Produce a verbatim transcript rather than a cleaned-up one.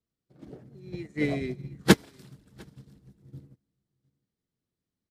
Easy.